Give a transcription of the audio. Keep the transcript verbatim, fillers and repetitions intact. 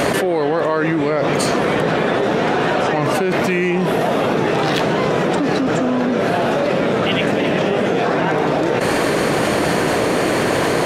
four, where are you at? one fifty.